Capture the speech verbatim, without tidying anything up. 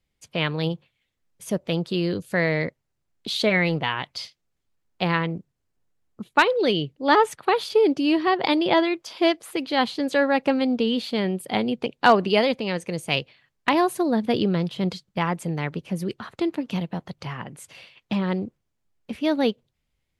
family. So thank you for sharing that. And finally, last question. Do you have any other tips, suggestions, or recommendations? Anything? Oh, the other thing I was going to say, I also love that you mentioned dads in there because we often forget about the dads. And I feel like